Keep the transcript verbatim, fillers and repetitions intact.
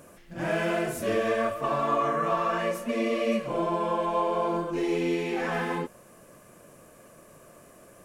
As if our eyes behold